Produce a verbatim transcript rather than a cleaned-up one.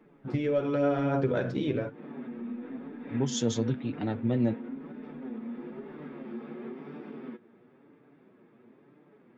دي ولا هتبقى تقيلة؟ بص يا صديقي، انا اتمنى